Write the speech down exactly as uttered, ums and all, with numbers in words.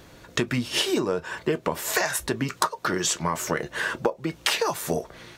to be healers. They profess to be cookers, my friend. But be careful